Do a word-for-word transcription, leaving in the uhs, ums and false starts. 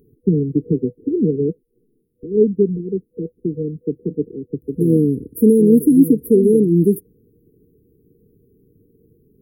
soon because of stimulus, I did not expect to run for public office again. Yeah. Can I mention you should say one and just